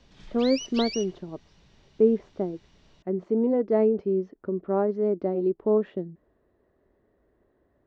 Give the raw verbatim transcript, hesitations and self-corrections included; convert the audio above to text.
Choice mutton chops, beefsteaks, and similar dainties comprise their daily portion.